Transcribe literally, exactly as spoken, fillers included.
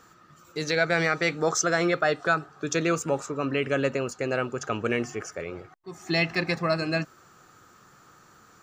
इस जगह पे हम यहाँ पे एक बॉक्स लगाएंगे पाइप का। तो चलिए उस बॉक्स को कंप्लीट कर लेते हैं, उसके अंदर हम कुछ कंपोनेंट्स फिक्स करेंगे। तो फ्लैट करके थोड़ा सा अंदर